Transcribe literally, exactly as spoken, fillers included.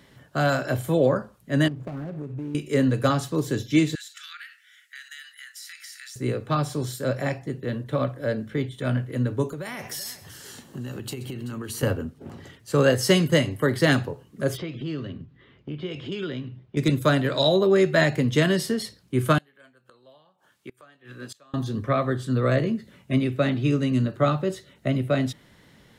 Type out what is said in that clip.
uh, a four. And then five would be in the Gospels as Jesus taught it. And then and six is the apostles uh, acted and taught and preached on it in the book of Acts. And that would take you to number seven. So that same thing. For example, let's take healing. You take healing, you can find it all the way back in Genesis. You find it under the law. You find it in the Psalms and Proverbs and the writings. And you find healing in the prophets. And you find